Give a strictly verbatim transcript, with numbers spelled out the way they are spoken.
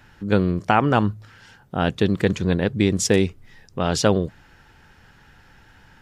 gần tám năm uh, trên kênh truyền hình ép bê en xê. Và sau một